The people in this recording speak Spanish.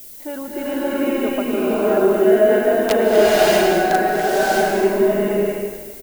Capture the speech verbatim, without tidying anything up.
Ser útil en el sitio patología.